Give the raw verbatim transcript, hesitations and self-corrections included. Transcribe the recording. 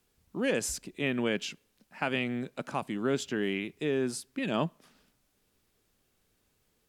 risk in which having a coffee roastery is, you know,